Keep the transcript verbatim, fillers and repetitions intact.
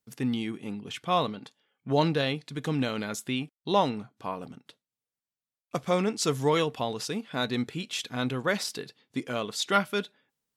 of the new English Parliament, one day to become known as the Long Parliament. Opponents of royal policy had impeached and arrested the Earl of Strafford,